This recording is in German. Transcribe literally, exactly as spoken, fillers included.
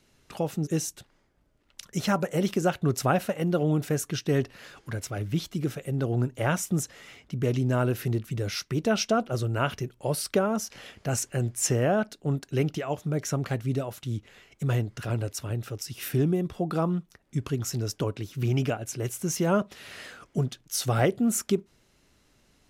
betroffen ist. Ich habe ehrlich gesagt nur zwei Veränderungen festgestellt oder zwei wichtige Veränderungen. Erstens, die Berlinale findet wieder später statt, also nach den Oscars. Das entzerrt und lenkt die Aufmerksamkeit wieder auf die immerhin dreihundertzweiundvierzig Filme im Programm. Übrigens sind das deutlich weniger als letztes Jahr. Und zweitens gibt